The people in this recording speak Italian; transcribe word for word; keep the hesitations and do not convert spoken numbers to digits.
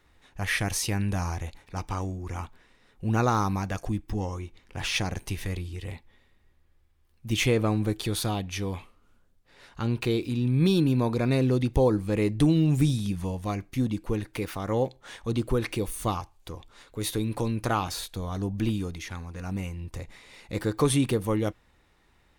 lasciarsi andare, la paura, una lama da cui puoi lasciarti ferire. Diceva un vecchio saggio: anche il minimo granello di polvere d'un vivo val più di quel che farò o di quel che ho fatto. Questo in contrasto all'oblio, diciamo, della mente. Ecco, è così che voglio